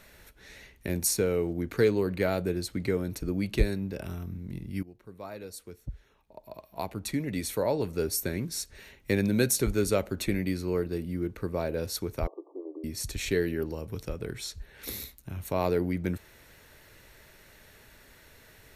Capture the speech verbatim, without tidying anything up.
And so we pray, Lord God, that as we go into the weekend, um, you will provide us with opportunities for all of those things. And in the midst of those opportunities, Lord, that you would provide us with opportunities to share your love with others. Uh, Father, we've been